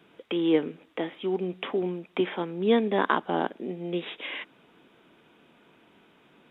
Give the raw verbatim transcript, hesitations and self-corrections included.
die das Judentum diffamierende, aber nicht